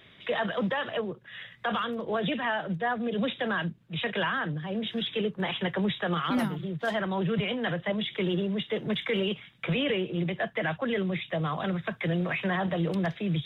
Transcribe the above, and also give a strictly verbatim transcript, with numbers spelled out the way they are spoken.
قدام طبعا واجبها قدام المجتمع بشكل عام. هاي مش مشكلتنا احنا كمجتمع عربي، هي ظاهرة موجودة عندنا، بس هاي مشكلة هي مشكلة كبيرة اللي بتأثر على كل المجتمع. وانا بفكر انه احنا هذا اللي قمنا فيه